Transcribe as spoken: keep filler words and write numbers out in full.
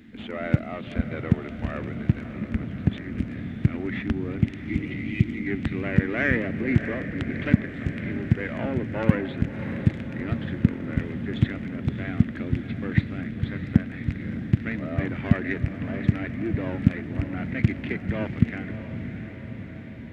So I, I'll send that over to Marvin and then he wants to see it. I wish you would. You, you, you can give it to Larry. Larry, I believe, brought you the clippings. He was there. All the boys, the, the youngsters over there were just jumping up and down because it's the first thing. Except for that, uh, Freeman well, made a hard hit last night. Udall made one. I think it kicked off and kind of